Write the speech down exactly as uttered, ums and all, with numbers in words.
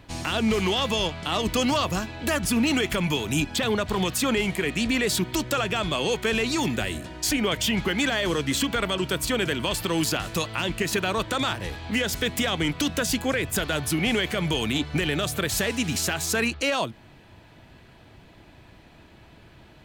Anno nuovo, auto nuova? Da Zunino e Camboni c'è una promozione incredibile su tutta la gamma Opel e Hyundai. Sino a cinquemila euro di supervalutazione del vostro usato, anche se da rottamare. Vi aspettiamo in tutta sicurezza da Zunino e Camboni nelle nostre sedi di Sassari e Olbia.